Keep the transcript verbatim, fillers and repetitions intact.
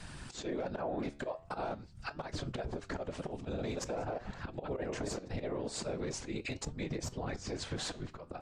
So uh, now we've got um, a maximum depth of kind of four millimetre, and what we're interested in here also is the intermediate splices, so we've got that